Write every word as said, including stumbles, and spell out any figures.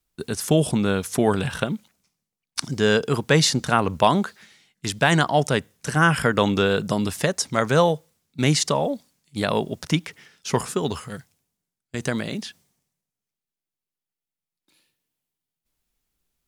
het volgende voorleggen. De Europese Centrale Bank is bijna altijd trager dan de, dan de Fed, maar wel meestal, in jouw optiek, zorgvuldiger. Ben je het daarmee eens?